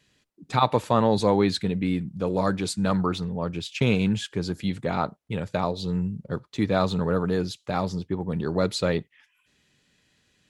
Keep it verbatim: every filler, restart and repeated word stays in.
top of funnel is always going to be the largest numbers and the largest change, because if you've got, you know, thousand or two thousand or whatever it is, thousands of people going to your website,